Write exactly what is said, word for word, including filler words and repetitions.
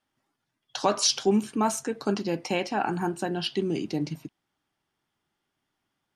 Trotz Strumpfmaske konnte der Täter anhand seiner Stimme identifiziert werden.